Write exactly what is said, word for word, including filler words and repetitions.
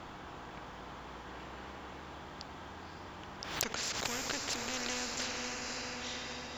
так сколько тебе лет